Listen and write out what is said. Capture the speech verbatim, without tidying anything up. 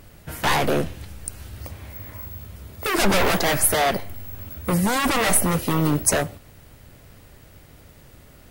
Friday. Think about what I've said. Review the lesson if you need to.